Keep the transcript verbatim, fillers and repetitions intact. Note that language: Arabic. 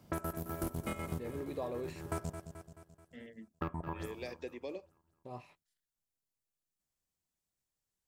بيعملوا بإيده على وشه. مم. اللاعب ده ديبالا. صح.